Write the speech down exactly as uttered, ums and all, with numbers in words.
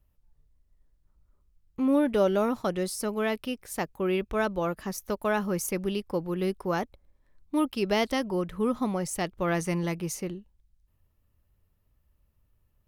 মোৰ দলৰ সদস্যগৰাকীক চাকৰিৰ পৰা বৰ্খাস্ত কৰা হৈছে বুলি ক'বলৈ কোৱাত মোৰ কিবা এটা গধুৰ সমস্যাত পৰা যেন লাগিছিল।